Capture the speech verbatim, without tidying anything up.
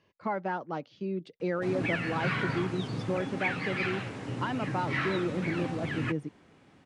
carve out like huge areas of life to do these restorative activities. I'm about doing it in the middle of your busy